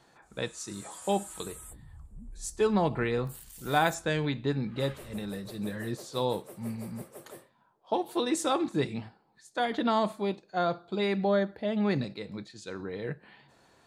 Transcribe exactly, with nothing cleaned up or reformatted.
Let's see, hopefully. Still no grill. Last time we didn't get any legendaries, so mm, hopefully something. Starting off with a Playboy Penguin again, which is a rare.